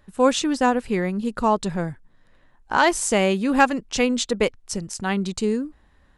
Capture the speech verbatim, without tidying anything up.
Before she was out of hearing, he called to her. "I say, you haven't changed a bit since ninety-two."